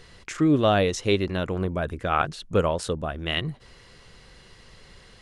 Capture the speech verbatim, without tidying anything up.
True lie is hated not only by the gods, but also by men.